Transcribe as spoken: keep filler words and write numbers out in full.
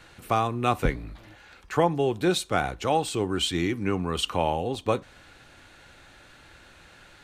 found nothing. Trumbull Dispatch also received numerous calls, but